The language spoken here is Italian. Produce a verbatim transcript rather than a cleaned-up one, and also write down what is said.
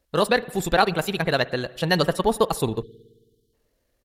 Rosberg fu superato in classifica anche da Vettel, scendendo al terzo posto assoluto.